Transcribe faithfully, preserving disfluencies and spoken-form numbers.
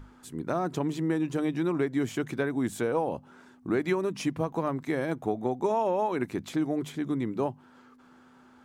점심 메뉴 정해주는 라디오쇼 기다리고 있어요. 라디오는 쥐팍과 함께 고고고 이렇게 칠공칠구 님도